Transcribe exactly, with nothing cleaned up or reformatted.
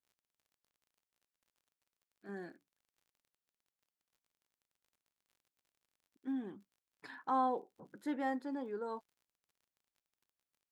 嗯。嗯，哦，这边真的娱乐